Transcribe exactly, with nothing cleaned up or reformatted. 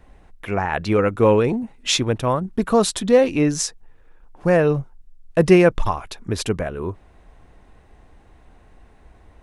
"Glad you're a-going," she went on, "because today is, well, a day apart, Mister Bellew."